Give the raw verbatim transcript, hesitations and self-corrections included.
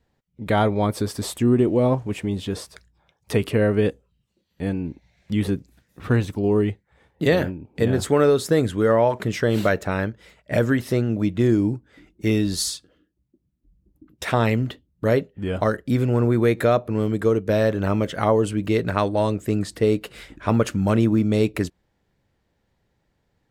God wants us to steward it well, which means just take care of it and use it for his glory. Yeah, and, and yeah. It's one of those things. We are all constrained by time. Everything we do is timed, right? Yeah. Our, even when we wake up and when we go to bed and how much hours we get and how long things take, how much money we make is